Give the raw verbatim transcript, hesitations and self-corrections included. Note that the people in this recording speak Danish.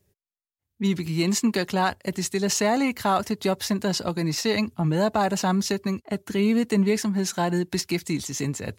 Vibeke Jensen gør klart, at det stiller særlige krav til Jobcenters organisering og medarbejdersammensætning at drive den virksomhedsrettede beskæftigelsesindsats.